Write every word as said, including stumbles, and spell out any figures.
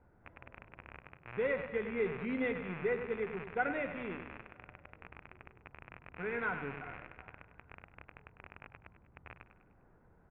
देश के लिए जीने की, देश के लिए कुछ करने की प्रेरणा देता है।